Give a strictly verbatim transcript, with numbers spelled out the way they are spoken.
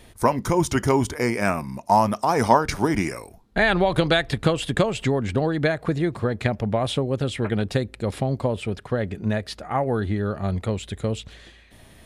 From Coast to Coast A M on iHeartRadio. And welcome back to Coast to Coast. George Noory back with you. Craig Campobasso with us. We're going to take uh, phone calls with Craig next hour here on Coast to Coast.